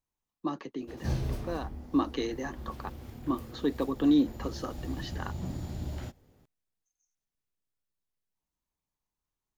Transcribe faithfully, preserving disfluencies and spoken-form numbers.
マーケティングであるとか、まあ、経営であるとか、まあ、そういったことに携わってました。